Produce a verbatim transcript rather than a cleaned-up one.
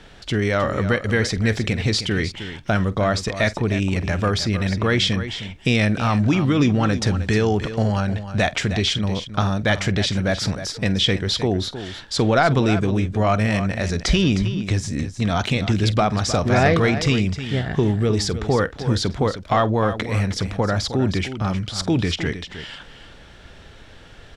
history, or a very significant history in regards to equity and diversity and integration. And um, we really wanted to build on that traditional, uh, that tradition of excellence in the Shaker schools. So what I believe that we brought in as a team, because you know I can't do this by myself, right. as a great team yeah. who really support, who support our work and support our school, dis- um, school district.